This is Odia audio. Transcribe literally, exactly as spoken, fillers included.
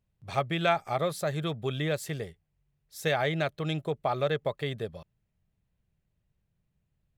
ଭାବିଲା ଆର ସାହିରୁ ବୁଲି ଆସିଲେ, ସେ ଆଈ ନାତୁଣୀଙ୍କୁ ପାଲରେ ପକେଇଦେବ ।